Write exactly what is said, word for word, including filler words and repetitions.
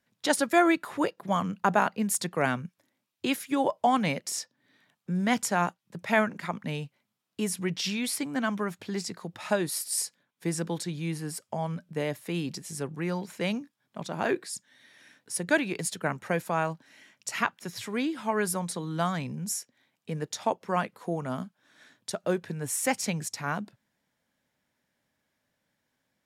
Just a very quick one about Instagram. If you're on it, Meta, the parent company, is reducing the number of political posts visible to users on their feed. This is a real thing, not a hoax. So go to your Instagram profile, tap the three horizontal lines in the top right corner to open the Settings tab.